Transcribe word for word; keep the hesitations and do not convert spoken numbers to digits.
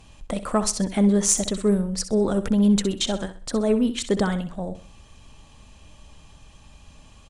They crossed an endless set of rooms, all opening into each other, till they reached the dining hall.